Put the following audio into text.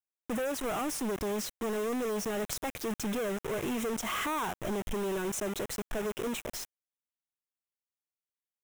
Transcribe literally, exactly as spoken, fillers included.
Those were also the days when a woman was not expected to give or even to have an opinion on subjects of public interest.